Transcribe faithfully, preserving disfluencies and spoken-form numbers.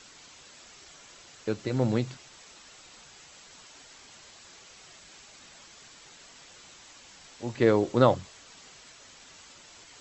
Eu temo muito. O que eu... Não.